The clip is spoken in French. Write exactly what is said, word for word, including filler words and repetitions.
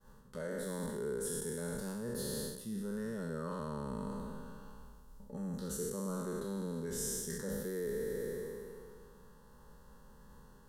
Par exemple, c'était l'Internet qui venait, alors on passait pas mal de temps dans des, des cafés